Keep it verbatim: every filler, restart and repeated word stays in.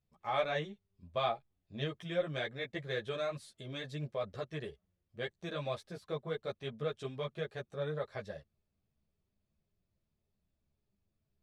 R I ବା nuclear magnetic resonance imaging ପଦ୍ଧତିରେ ବ୍ୟକ୍ତିର ମସ୍ତିଷ୍କକୁ ଏକ ତୀବ୍ର ଚୁମ୍ବକୀୟ କ୍ଷେତ୍ରରେ ରଖାଯାଏ ।